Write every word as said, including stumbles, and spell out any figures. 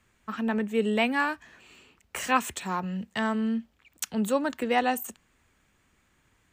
machen, damit wir länger Kraft haben. Ähm, und somit gewährleistet